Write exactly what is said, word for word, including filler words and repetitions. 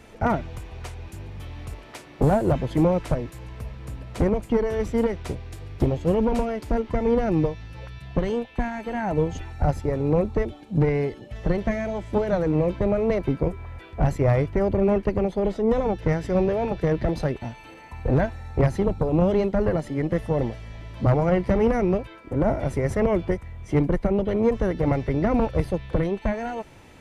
Ah, la, la pusimos hasta ahí. ¿Qué nos quiere decir esto? Que nosotros vamos a estar caminando treinta grados hacia el norte, de treinta grados fuera del norte magnético, hacia este otro norte que nosotros señalamos, que es hacia donde vamos, que es el campsite A, ¿verdad? Y así nos podemos orientar de la siguiente forma. Vamos a ir caminando, ¿verdad?, hacia ese norte, siempre estando pendientes de que mantengamos esos treinta grados